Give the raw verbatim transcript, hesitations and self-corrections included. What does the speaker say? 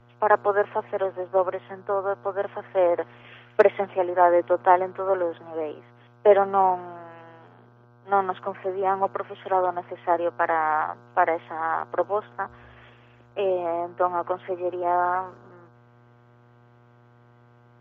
para poder facer os desdobres en todo e poder facer presencialidade total en todos os niveis, pero non non nos concedían o profesorado necesario para, para esa proposta. Eh, entón a Consellería